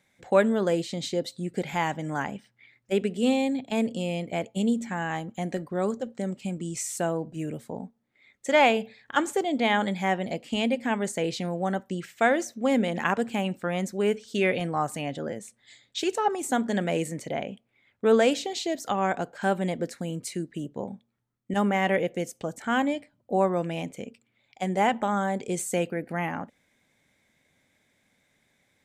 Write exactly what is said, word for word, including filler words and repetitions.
important relationships you could have in life. They begin and end at any time, and the growth of them can be so beautiful. Today, I'm sitting down and having a candid conversation with one of the first women I became friends with here in Los Angeles. She taught me something amazing today. Relationships are a covenant between two people, no matter if it's platonic or romantic, and that bond is sacred ground.